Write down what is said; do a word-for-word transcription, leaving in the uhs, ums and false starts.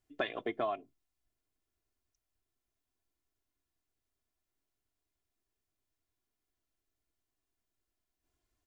เตะออกไปก่อน